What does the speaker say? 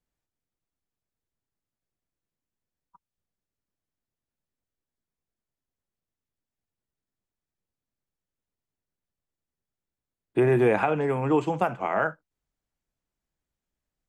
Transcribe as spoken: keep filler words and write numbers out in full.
对对对，还有那种肉松饭团儿。